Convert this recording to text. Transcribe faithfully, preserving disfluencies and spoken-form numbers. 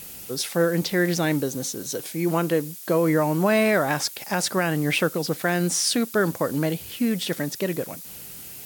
For interior design businesses. If you want to go your own way or ask ask around in your circles of friends, super important. Made a huge difference. Get a good one.